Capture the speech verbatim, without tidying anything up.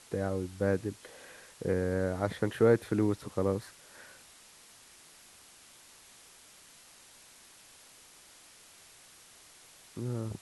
وبتاع ويتبهدل آه، عشان شوية فلوس وخلاص. آه.